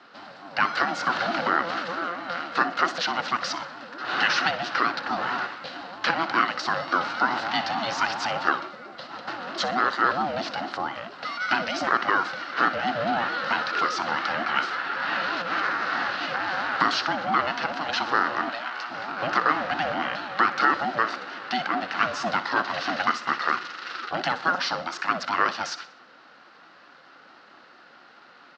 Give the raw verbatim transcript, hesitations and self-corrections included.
Intensere Movement. Fantastische Reflexe. Geschwindigkeit hoch. Kenneth Eriksson auf Golf G T I sechzehn L. Zum Nachladen nicht empfohlen. In diesem Ablauf haben wir nur Weltklasse-Leute im Griff. Das stundenlange kämpferische Fahren anhält. Unter allen Bedingungen, bei Tag und Nacht, geht an die Grenzen der körperlichen Belastbarkeit und der Forschung des Grenzbereiches